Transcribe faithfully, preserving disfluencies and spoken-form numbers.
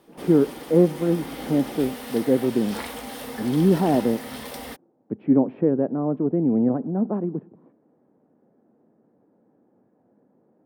cure every cancer there's ever been. And you have it, but you don't share that knowledge with anyone. You're like, nobody would.